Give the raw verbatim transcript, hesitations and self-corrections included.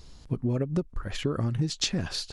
But what of the pressure on his chest?